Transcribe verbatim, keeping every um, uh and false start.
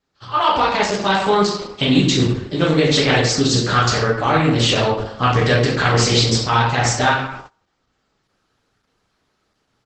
on all podcasting platforms and YouTube. And don't forget to check out exclusive content regarding the show on productive conversations podcast dot com.